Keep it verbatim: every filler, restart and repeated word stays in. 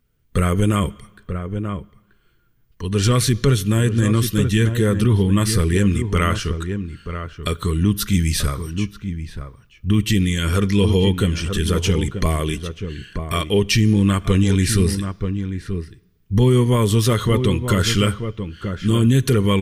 Práve naopak, práve naopak. Podržal si prst na jednej nosnej dierke a druhou nasal jemný prášok, ako ľudský vysávač. Dutiny a hrdlo ho okamžite začali páliť a oči mu naplnili slzy. Bojoval so záchvatom kašľa, no netrvalo